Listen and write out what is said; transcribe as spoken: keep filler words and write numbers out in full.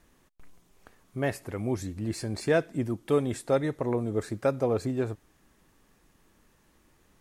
Mestre, músic, llicenciat i doctor en història per la Universitat de les Illes Balears.